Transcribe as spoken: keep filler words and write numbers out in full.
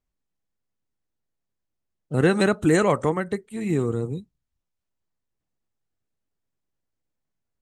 अरे मेरा player automatic क्यों ये हो रहा है अभी?